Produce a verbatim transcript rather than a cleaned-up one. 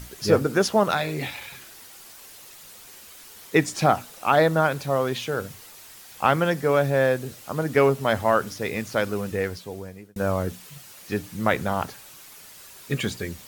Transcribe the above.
So, yeah. But this one, I, it's tough. I am not entirely sure. I'm going to go ahead. I'm going to go with my heart and say Inside Llewyn Davis will win, even though I did, might not. Interesting.